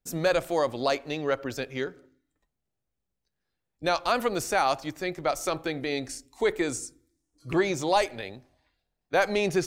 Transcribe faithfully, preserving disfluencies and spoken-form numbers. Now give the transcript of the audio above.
this metaphor of lightning represent here? Now, I'm from the South. You think about something being quick as greased lightning. That means it's